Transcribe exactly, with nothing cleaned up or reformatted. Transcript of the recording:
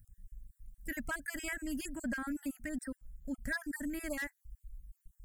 कृपा करियै मिगी गोदाम नेईं भेजो, उत्थै अंदर न्हेरा ऐ।